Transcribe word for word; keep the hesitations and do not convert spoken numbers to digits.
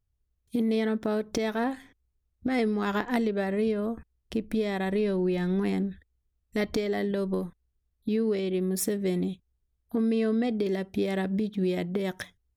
I nino pa oteka ma i mwaka alip aryo ki pyeraryo wiye angwen, latelo lobo Yoweri Museveni omiyo medela pyerabic wiye adek.